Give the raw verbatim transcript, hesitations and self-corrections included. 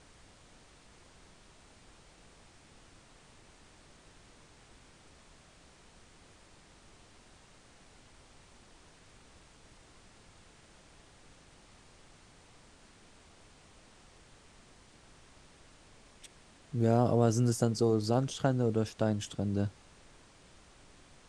Ja, aber sind es dann so Sandstrände oder Steinstrände?